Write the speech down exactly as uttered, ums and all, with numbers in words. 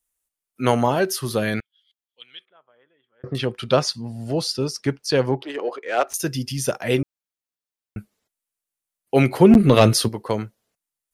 normal zu sein. Und mittlerweile, ich weiß nicht, ob du das wusstest, gibt es ja wirklich auch Ärzte, die diese ein, um Kunden ranzubekommen.